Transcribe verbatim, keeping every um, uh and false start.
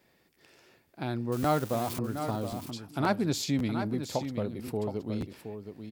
And we're now at about one hundred thousand. And I've been assuming, and we've talked about it before, that we